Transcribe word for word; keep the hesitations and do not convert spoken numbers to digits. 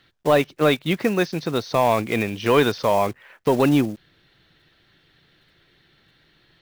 Like, like you can listen to the song and enjoy the song, but when you